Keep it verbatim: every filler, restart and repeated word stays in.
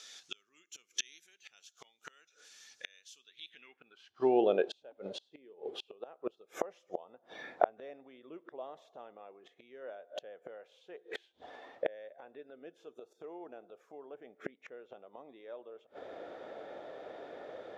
The root of David has conquered, uh, so that he can open the scroll and its seven seals. So that was the first one. And then we looked last time I was here at uh, verse six. Uh, and in the midst of the throne and the four living creatures and among the elders,